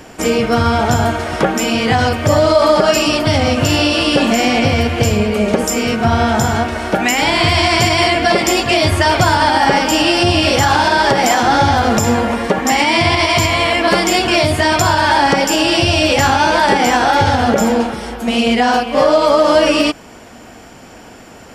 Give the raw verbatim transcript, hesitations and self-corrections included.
सिवा मेरा कोई नहीं है तेरे सिवा, मैं बन के सवारी आया हूँ, मैं बन के सवारी आया हूँ, मेरा कोई